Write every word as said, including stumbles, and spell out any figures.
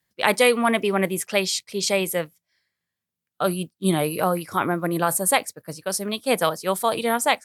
I don't want to be one of these cliches of, oh, you you know, oh, you can't remember when you last had sex because you've got so many kids. Oh, it's your fault you didn't have sex.